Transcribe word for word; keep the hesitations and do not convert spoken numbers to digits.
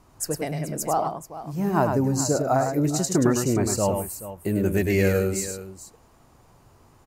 within him as well. Yeah, there was. Uh, I, it was just immersing myself in the videos.